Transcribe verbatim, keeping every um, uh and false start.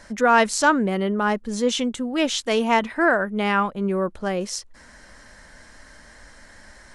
drive some men in my position to wish they had her now in your place.